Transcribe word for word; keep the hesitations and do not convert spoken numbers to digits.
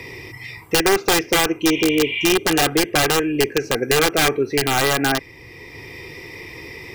तो दोस्तों इस तरह की की पंजाबी पढ़ लिख सकते हो, तो तुसीं हाँ या ना